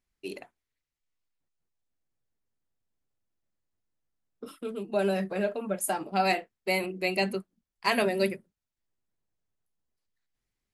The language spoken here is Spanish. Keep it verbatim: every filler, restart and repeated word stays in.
vida. Bueno, después lo conversamos. A ver, ven, venga tú. Ah, no, vengo yo.